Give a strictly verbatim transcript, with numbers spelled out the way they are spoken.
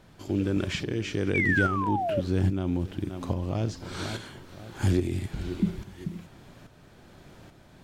خونده نشه. شعر دیگه هم بود تو ذهنم و توی کاغذ.